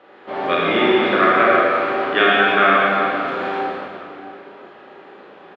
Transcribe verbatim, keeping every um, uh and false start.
bagi masyarakat yang